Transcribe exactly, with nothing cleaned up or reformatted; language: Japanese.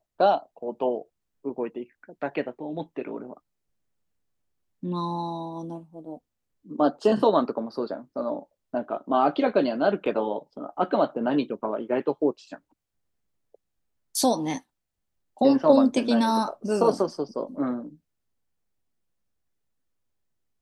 が、こう、どう動いていくかだけだと思ってる、俺は。ああ、なるほど。まあ、チェーンソーマンとかもそうじゃん。その、なんか、まあ、明らかにはなるけど、その、悪魔って何とかは意外と放置じゃん。そうね。根本的な部分。そうそうそうそう。うん。